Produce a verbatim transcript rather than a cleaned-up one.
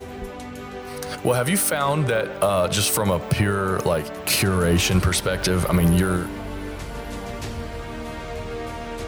Well, have you found that uh, just from a pure like curation perspective, I mean, you're